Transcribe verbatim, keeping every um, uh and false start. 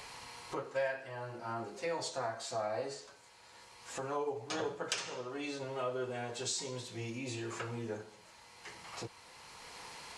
put that in on the tailstock size for no real particular reason other than it just seems to be easier for me to, to